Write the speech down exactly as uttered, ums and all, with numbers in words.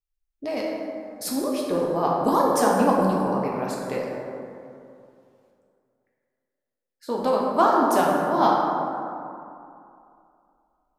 で、その人はワンちゃんにはお肉をあげるらしくて、そう、だからワンちゃんは